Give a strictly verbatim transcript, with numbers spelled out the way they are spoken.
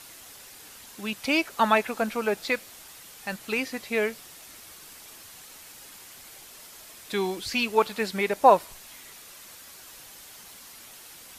We take a microcontroller chip and place it here to see what it is made up of.